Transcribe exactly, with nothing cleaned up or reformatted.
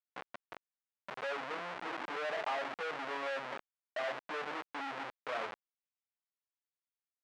The wings were also lowered as stability was tried.